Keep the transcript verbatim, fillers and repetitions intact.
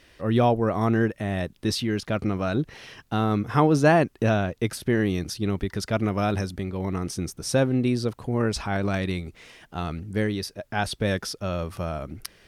or y'all were honored at this year's Carnaval. Um, how was that uh, experience? You know, because Carnaval has been going on since the seventies, of course, highlighting um, various aspects of um,